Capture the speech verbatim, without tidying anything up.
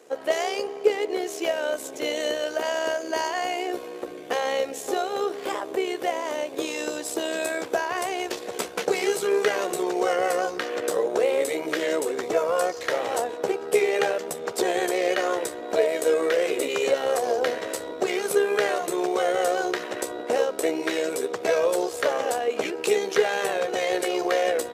Thank goodness you're still alive. I'm so happy that you survived. Wheels around the world are waiting here with your car. Pick it up, turn it on, play the radio. Wheels around the world, helping you to go far. You can drive anywhere.